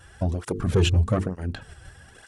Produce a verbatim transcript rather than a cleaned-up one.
of the provisional government.